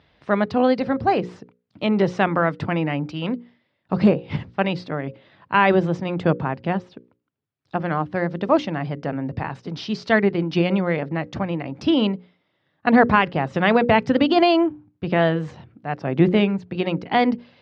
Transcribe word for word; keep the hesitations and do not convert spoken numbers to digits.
from a totally different place in December of twenty nineteen. Okay, funny story. I was listening to a podcast of an author of a devotion I had done in the past, and she started in January of twenty nineteen on her podcast. And I went back to the beginning because that's how I do things, beginning to end.